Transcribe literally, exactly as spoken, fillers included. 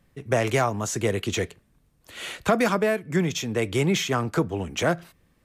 belge alması gerekecek. Tabii haber gün içinde geniş yankı bulunca